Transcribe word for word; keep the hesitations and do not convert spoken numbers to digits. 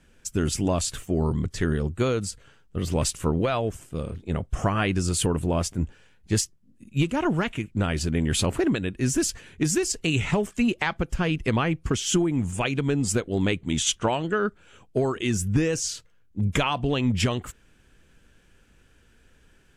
There's lust for material goods. There's lust for wealth. Uh, you know, pride is a sort of lust, and just you got to recognize it in yourself. Wait a minute, is this is this a healthy appetite? Am I pursuing vitamins that will make me stronger, or is this gobbling junk?